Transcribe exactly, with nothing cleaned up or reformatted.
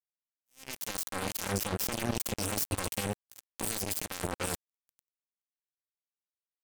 از